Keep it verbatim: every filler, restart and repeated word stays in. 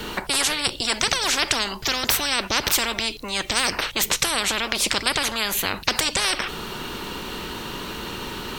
Jeżeli jedyną rzeczą, którą twoja babcia robi nie tak, jest to, że robi ci kotleta z mięsa, a ty i tak